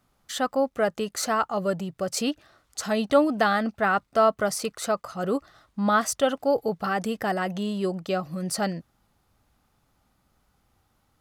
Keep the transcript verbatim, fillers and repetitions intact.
वर्षको प्रतीक्षा अवधिपछि छैटौँ दान प्राप्त प्रशिक्षकहरू मास्टरको उपाधिका लागि योग्य हुन्छन्।